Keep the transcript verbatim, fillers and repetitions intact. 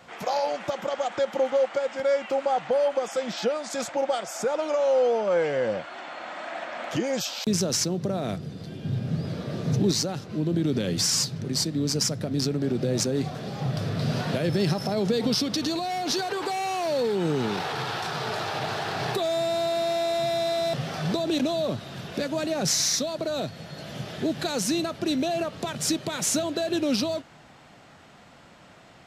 Pronta para bater pro gol, pé direito, uma bomba sem chances por Marcelo Groi. Que utilização para usar o número dez. Por isso ele usa essa camisa número dez aí. E aí vem Rafael Veiga, o chute de longe, olha o gol! Gol! Dominou, pegou ali a sobra. O Casim na primeira participação dele no jogo.